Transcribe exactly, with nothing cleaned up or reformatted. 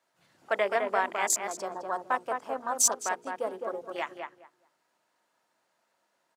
Pedagang bahan es sengaja membuat paket hemat serba tiga ribu rupiah.